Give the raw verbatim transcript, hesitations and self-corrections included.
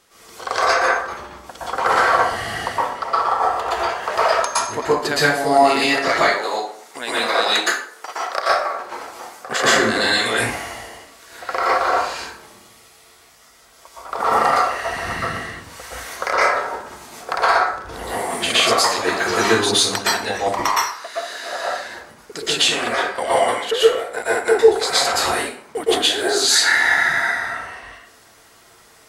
Put the Teflon in the pipe though. It ain't gonna leak. Shooting it anyway. Just like a little something nipple. The chain. Oh, that nipple's just tight, which is.